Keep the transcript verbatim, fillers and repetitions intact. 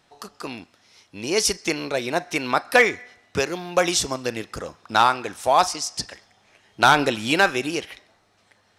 போக்குக்கும் நேசித்தின்ற இனத்தின் மக்கள் பெரும்பளி சுமந்து நிற்கிறோம். நாங்கள் பாசிஸ்டுகள், நாங்கள் இன வெறியர்கள்.